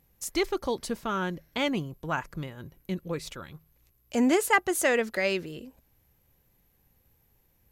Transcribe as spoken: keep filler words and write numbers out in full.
It's difficult to find any black men in oystering. In this episode of Gravy,